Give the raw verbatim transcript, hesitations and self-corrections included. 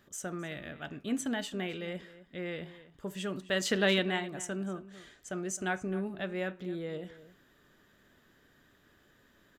som øh, var den internationale øh, professionsbachelor i ernæring og sundhed, som vist nok nu er ved at blive... Øh,